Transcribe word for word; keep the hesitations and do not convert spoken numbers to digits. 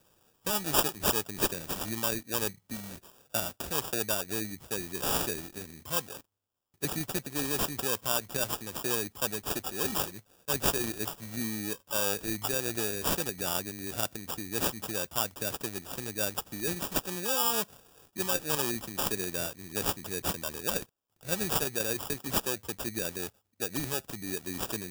From the city circumstances, you might want to be uh, careful about where you say this say in public. If you typically listen to a podcast in a fairly public situation, like say if you are a janitor at a synagogue and you happen to listen to a podcast in the synagogue's P A system, well, you might want to reconsider that and listen to somebody else. Having said that, I think we start to together that we have to be at least in an